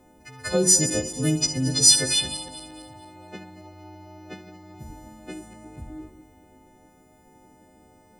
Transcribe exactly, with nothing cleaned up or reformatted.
Please visit link in the description.